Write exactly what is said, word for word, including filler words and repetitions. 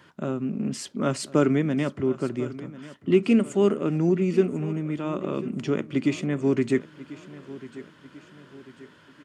spur में मैंने upload कर दिया था, लेकिन फॉर नो रीज़न उन्होंने मेरा जो एप्लीकेशन है वो रिजेक्ट